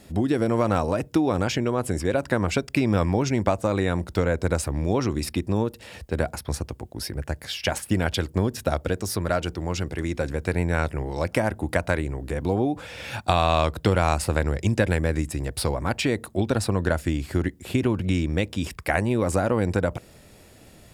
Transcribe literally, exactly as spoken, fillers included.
bude venovaná letu a našim domácim zvieratkám a všetkým možným patáliám, ktoré teda sa môžu vyskytnúť, teda aspoň sa to pokúsime tak šťastí načrtnúť. A preto som rád, že tu môžem privítať veterinárnu lekárku Katarínu Geblovú, a, ktorá sa venuje internej medicíne psov a mačiek, ultrasonografii, chirurgii mäkkých tkaní a zároveň teda